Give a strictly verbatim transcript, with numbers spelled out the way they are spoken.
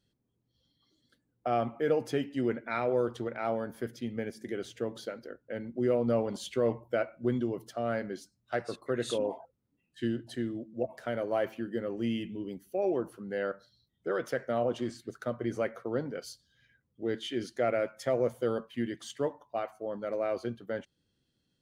Um, it'll take you an hour to an hour and fifteen minutes to get a stroke center. And we all know in stroke, that window of time is hypercritical to, to what kind of life you're going to lead moving forward from there. There are technologies with companies like Corindus, which has got a teletherapeutic stroke platform that allows intervention